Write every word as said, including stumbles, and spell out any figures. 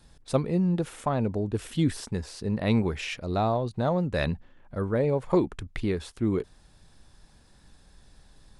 Some indefinable diffuseness in anguish allows now and then a ray of hope to pierce through it.